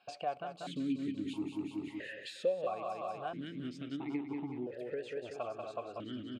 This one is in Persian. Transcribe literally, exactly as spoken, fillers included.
کردن نوعی که دوست دارم. سایت من مثلا اگر بخوام وردپرس رو مثلا بسازم